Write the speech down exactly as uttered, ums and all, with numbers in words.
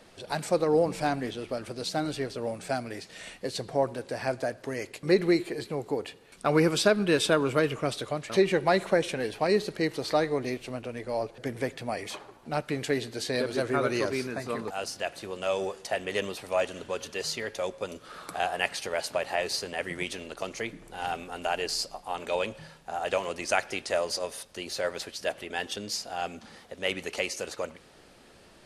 And for their own families as well, for the sanity of their own families, it's important that they have that break. Midweek is no good. And we have a seven-day service right across the country. Taoiseach, my question is, why is the people of Sligo, Leitrim and Donegal being victimised, not being treated the same Deputy as everybody else? Thank you. As the Deputy will know, ten million was provided in the budget this year to open uh, an extra respite house in every region in the country, um, and that is ongoing. Uh, I don't know the exact details of the service which the Deputy mentions. Um, it may be the case that it's going to be